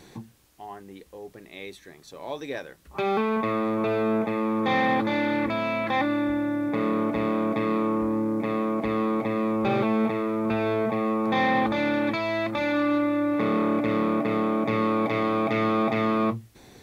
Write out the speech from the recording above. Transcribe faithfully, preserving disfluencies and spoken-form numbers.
on the open A string. So all together.